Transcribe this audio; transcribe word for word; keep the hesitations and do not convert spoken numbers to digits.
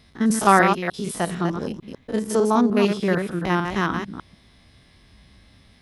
I'm sorry, he said humbly, but it's a long way here from downtown.